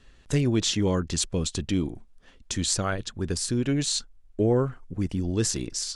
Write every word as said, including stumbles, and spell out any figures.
thing which you are disposed to do, to side with the suitors or with Ulysses.